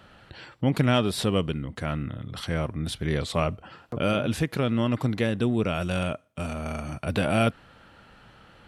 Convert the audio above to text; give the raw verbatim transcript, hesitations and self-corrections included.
ممكن هذا السبب إنه كان الخيار بالنسبة لي صعب. الفكرة إنه أنا كنت قاعد أدور على أداءات